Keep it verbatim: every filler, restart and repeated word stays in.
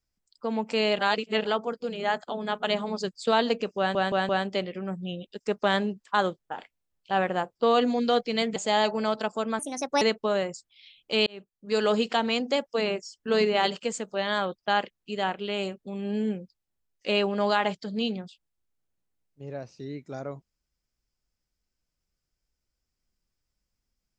como que dar y dar la oportunidad a una pareja homosexual de que puedan, puedan, puedan tener unos niños, que puedan adoptar. La verdad, todo el mundo tiene, de sea de alguna u otra forma, si no se puede, pues, eh, biológicamente, pues, lo ideal es que se puedan adoptar y darle un, eh, un hogar a estos niños. Mira, sí, claro.